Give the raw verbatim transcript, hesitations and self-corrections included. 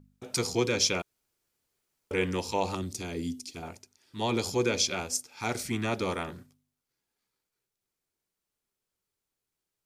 حتی خودش است. نخا هم تایید کرد. مال خودش است. حرفی ندارم.